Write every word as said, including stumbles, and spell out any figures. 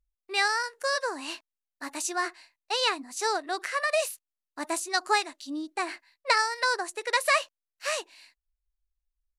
にゃーん行動へ。私は、エイアイの将六花です。私の声が気に入ったら、ダウンロードしてください。はい。